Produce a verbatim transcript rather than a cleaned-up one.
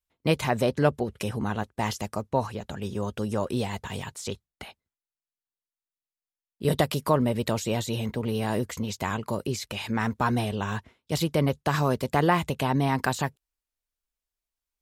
Nethän veit loputkin humalat päästäkö pohjat oli juotu jo iät ajat sitten. Jotakin kolmevitosia siihen tuli ja yksi niistä alkoi iskehmään Pamelaa ja sitten ne tahoit, että lähtekää meidän kanssa